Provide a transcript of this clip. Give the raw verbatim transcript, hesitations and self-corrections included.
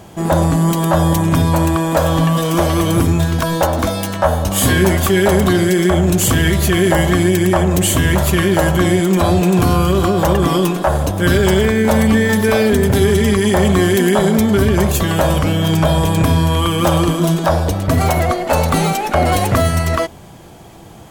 Şekerim, şekerim, şekerim aman, evli de değilim, bekarım aman.